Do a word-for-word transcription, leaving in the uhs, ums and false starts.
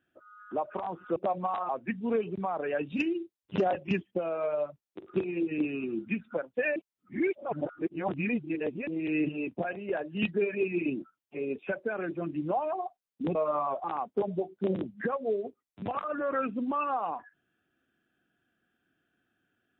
La France notamment a vigoureusement réagi, djihadistes euh, s'est dispersé. L'Union dirige et Paris a libéré et certaines régions du Nord, euh, à Tombouctou, Gao. Malheureusement,